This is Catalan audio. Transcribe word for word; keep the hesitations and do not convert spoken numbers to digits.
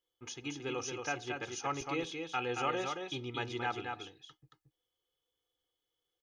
aconseguit velocitats hipersòniques aleshores inimaginables.